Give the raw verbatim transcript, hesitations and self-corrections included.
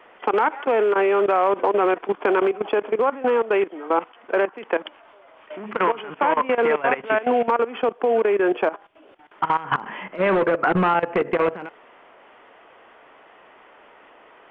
sam aktuelna i onda, onda me puste na miru četiri godine i onda iznova. Recite. Upravo sam to htjela reći. Jednu malo više od pol ure idem čas. Aha, evo ga, ma te htjela sam